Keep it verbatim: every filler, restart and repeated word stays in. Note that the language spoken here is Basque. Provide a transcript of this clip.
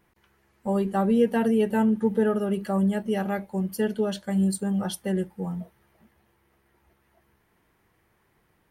Hogeita bi eta erdietan Ruper Ordorika oñatiarrak kontzertua eskaini zuen Gaztelekuan.